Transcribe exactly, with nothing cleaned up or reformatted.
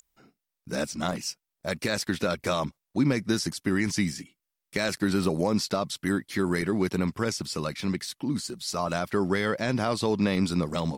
That's nice. At Caskers dot com, we make this experience easy. Caskers is a one-stop spirit curator with an impressive selection of exclusive, sought-after, rare, and household names in the realm of